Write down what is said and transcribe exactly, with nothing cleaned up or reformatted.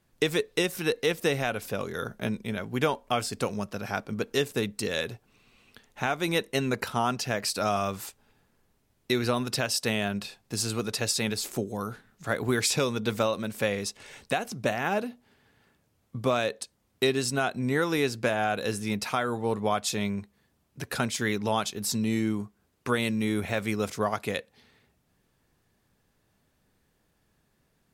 if it if it, if they had a failure, and you know we don't obviously don't want that to happen, but if they did, having it in the context of it was on the test stand, this is what the test stand is for, right? We're still in the development phase. That's bad, but it is not nearly as bad as the entire world watching the country launch its new, brand new heavy lift rocket.